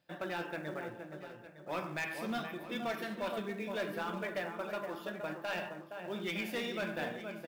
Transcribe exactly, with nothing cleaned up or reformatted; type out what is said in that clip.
Temple याद करने पड़ेंगे और मैक्सिमम फिफ्टी परसेंट पॉसिबिलिटी जो एग्जाम में टेम्पल का क्वेश्चन बनता है वो यही से ही बनता है।